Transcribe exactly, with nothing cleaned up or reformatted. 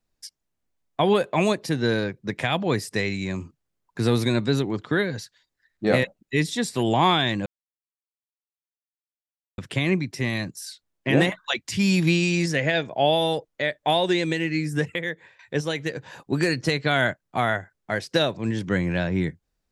I went, I went to the, the Cowboy Stadium because I was going to visit with Chris. Yeah. And it's just a line of, of canopy tents, and yeah. they have like T Vs. They have all, all the amenities there. It's like, the, we're going to take our, our, our stuff and just bring it out here.